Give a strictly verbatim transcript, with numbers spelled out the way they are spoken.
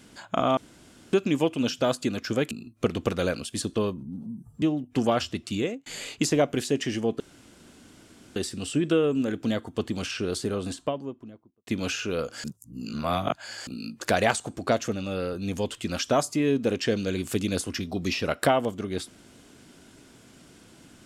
А, нивото на щастие на човек предопределено. В смисъл, то бил това ще ти е и сега при все, че живота е синусоида, нали, по някой път имаш сериозни спадове, по някой път имаш а, така рязко покачване на нивото ти на щастие, да речем, нали, в един случай губиш ръка, в другия